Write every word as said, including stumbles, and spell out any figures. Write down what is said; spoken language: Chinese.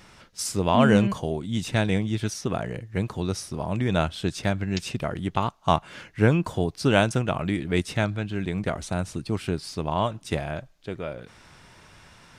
死亡人口一千零一十四万人，人口的死亡率呢是千分之七点一八啊，人口自然增长率为千分之零点三四，就是死亡减这个